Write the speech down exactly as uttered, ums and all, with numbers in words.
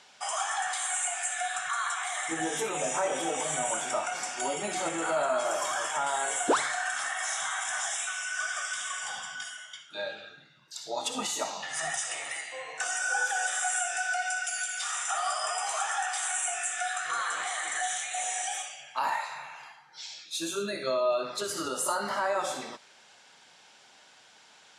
就是这个美它有这个功能，我知道。我那个时候就在它。对。哇，这么响！哎，其实那个这次三胎要是你们。